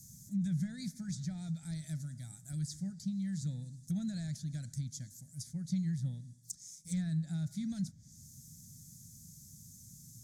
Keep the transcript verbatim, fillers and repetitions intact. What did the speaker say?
The very first job I ever got, I was fourteen years old, the one that I actually got a paycheck for. I was fourteen years old, and a few months